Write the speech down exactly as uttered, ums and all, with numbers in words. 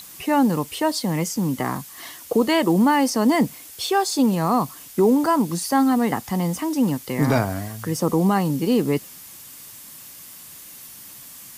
표현으로 피어싱을 했습니다. 고대 로마에서는 피어싱이요, 용감 무쌍함을 나타내는 상징이었대요. 네. 그래서 로마인들이 왜